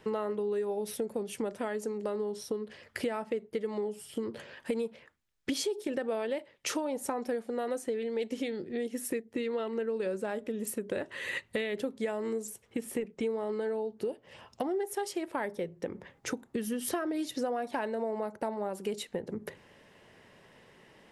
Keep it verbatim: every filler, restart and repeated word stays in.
Bundan dolayı olsun, konuşma tarzımdan olsun, kıyafetlerim olsun. Hani bir şekilde böyle çoğu insan tarafından da sevilmediğim ve hissettiğim anlar oluyor. Özellikle lisede. Ee, çok yalnız hissettiğim anlar oldu. Ama mesela şeyi fark ettim. Çok üzülsem bile hiçbir zaman kendim olmaktan vazgeçmedim.